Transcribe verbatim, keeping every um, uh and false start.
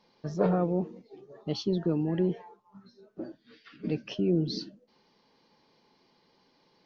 zahabu yashyizwe muri requiems